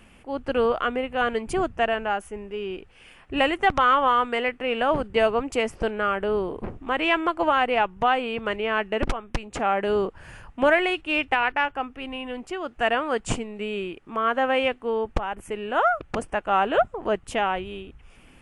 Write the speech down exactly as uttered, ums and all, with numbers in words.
కూతురు అమెరికా నుంచి ఉత్తరం రాసింది. లలిత బావ మిలిటరీలో ఉద్యోగం చేస్తున్నాడు. మరియమ్మకు వారి అబ్బాయి మనీ ఆర్డర్ పంపించాడు. మురళికి టాటా కంపెనీ నుంచి ఉత్తరం వచ్చింది. మాధవయ్యకు పార్సిల్లో పుస్తకాలు వచ్చాయి.